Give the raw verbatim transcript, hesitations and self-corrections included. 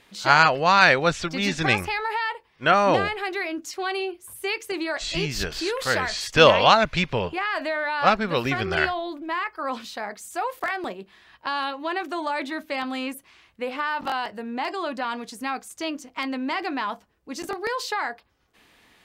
Ah, uh, why? What's the Did reasoning? You press Hammerhead? No. nine hundred twenty-six of your Jesus H Q Christ. Sharks. Still, tonight. a lot of people. Yeah, they're uh, a lot of people the are leaving there. Old mackerel sharks, so friendly. Uh, one of the larger families. They have uh, the Megalodon, which is now extinct, and the Megamouth, which is a real shark.